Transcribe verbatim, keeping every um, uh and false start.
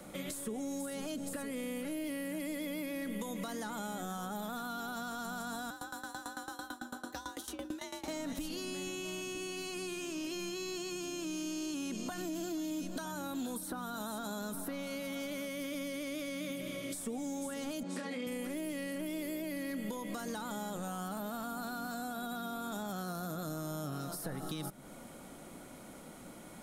सुए कर वो बला काश मैं भी बनता मुसाफिर। सुए कर वो बला सर के